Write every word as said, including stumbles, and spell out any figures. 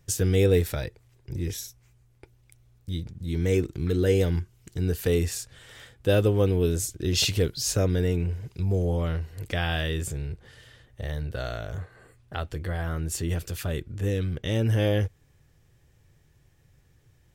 It's a melee fight. You just, you, you may melee them in the face. The other one was, she kept summoning more guys and, and, uh, out the ground. So you have to fight them and her.